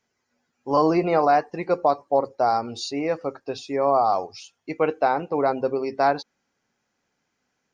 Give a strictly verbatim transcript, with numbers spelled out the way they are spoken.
La línia elèctrica pot portar amb si afectació a aus i, per tant, hauran d'habilitar-se.